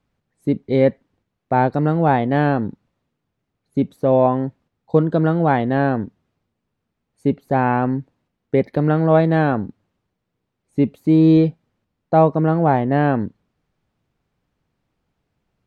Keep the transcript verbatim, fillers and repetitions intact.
สิบเอ็ดปลากำลังว่ายน้ำสิบสองคนกำลังว่ายน้ำสิบสามเป็ดกำลังลอยน้ำสิบสี่เต่ากำลังว่ายน้ำ